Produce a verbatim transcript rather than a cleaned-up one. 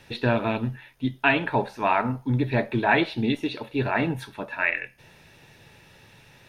daran, die Einkaufswagen ungefähr gleichmäßig auf die Reihen zu verteilen.